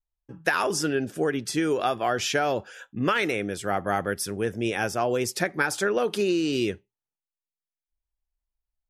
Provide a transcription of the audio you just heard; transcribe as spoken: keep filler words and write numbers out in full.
one thousand forty-two of our show. My name is Rob Roberts, and with me, as always, Techmaster Loki.